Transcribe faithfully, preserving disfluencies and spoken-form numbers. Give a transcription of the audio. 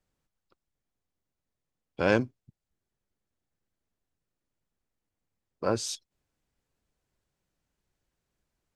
فاهم؟ بس